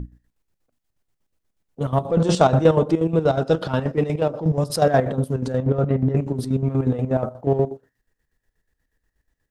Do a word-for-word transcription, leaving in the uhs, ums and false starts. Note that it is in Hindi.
यहाँ पर जो शादियाँ होती हैं उनमें ज़्यादातर खाने पीने के आपको बहुत सारे आइटम्स मिल जाएंगे और इंडियन कुजीन में मिलेंगे आपको।